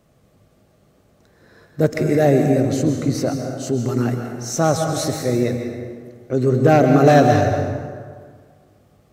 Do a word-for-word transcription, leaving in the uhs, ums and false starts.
dadka ilaahay iyo rasuulkiisa suubanaay saas ku sifeeyeen cudur daar ma leedahay